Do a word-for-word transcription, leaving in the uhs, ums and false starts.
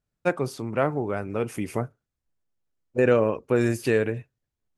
acostumbrado jugando al FIFA, pero pues es chévere.